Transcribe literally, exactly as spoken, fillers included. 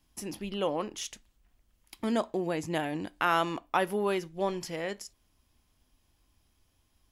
since we launched, well, not always known, um, I've always wanted